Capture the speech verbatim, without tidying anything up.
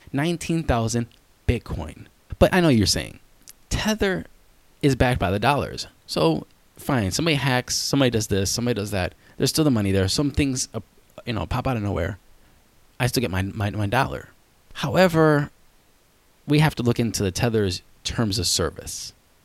nineteen thousand Bitcoin. But I know you're saying, Tether is backed by the dollars. So fine, somebody hacks, somebody does this, somebody does that. There's still the money there. Some things, uh, you know, pop out of nowhere. I still get my, my, my dollar. However, we have to look into the Tether's terms of service.